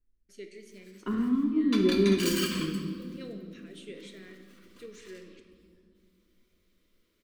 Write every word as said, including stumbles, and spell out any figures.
且之前啊，原来如此。冬天我们爬雪山就是